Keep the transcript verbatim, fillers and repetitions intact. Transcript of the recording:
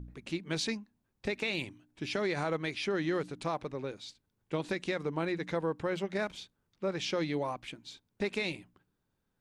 but keep missing? Take AIM to show you how to make sure you're at the top of the list. Don't think you have the money to cover appraisal gaps? Let us show you options. Take AIM.